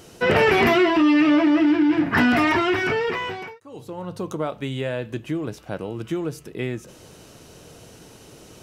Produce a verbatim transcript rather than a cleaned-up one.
Cool. So I want to talk about the uh, the Duelist pedal. The Duelist is